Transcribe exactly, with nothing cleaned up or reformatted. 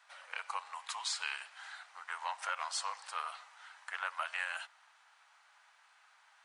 Et comme nous tous, nous devons faire en sorte que les Maliens